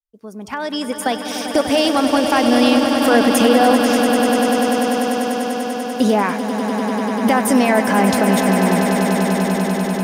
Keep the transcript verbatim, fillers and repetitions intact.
People's mentalities, it's like they'll pay one point five million dollars for a potato. Yeah, that's America in twenty twenty-one.